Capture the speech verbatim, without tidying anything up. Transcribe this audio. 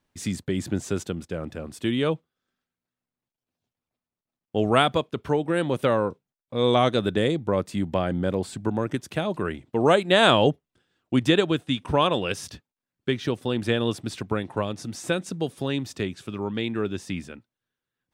Casey's Basement Systems downtown studio. We'll wrap up the program with our log of the day, brought to you by Metal Supermarkets Calgary. But right now, we did it with the chronolist, Big Show Flames analyst, Mister Brent Cron. Some sensible Flames takes for the remainder of the season.